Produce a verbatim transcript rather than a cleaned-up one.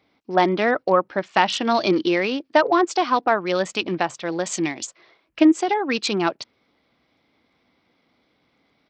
lender, or professional in Erie that wants to help our real estate investor listeners, consider reaching out to